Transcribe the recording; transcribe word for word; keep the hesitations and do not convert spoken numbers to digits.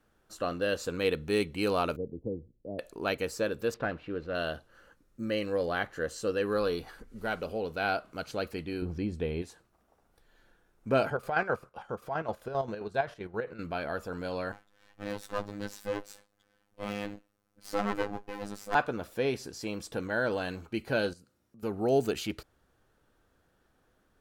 on this and made a big deal out of it because, like I said, at this time she was a main role actress, so they really grabbed a hold of that, much like they do these days. But her final, her final film, it was actually written by Arthur Miller, and it was called The Misfits, and some of it was a slap in the face, it seems, to Marilyn, because the role that she played